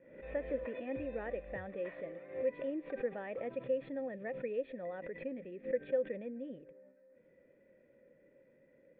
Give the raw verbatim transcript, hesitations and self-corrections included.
such as the Andy Roddick Foundation, which aims to provide educational and recreational opportunities for children in need.